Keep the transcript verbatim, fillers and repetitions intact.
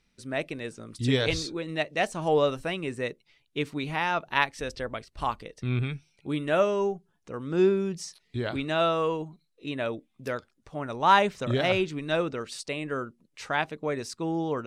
mechanisms. To, yes. And when that, that's a whole other thing is that if we have access to everybody's pocket, mm-hmm. we know their moods. Yeah. We know, you know, their point of life, their yeah. age. We know their standard traffic way to school or